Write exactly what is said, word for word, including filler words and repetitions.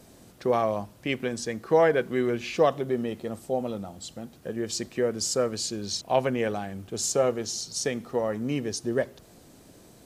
to our people in Saint Croix that we will shortly be making a formal announcement that we have secured the services of an airline to service Saint Croix Nevis direct.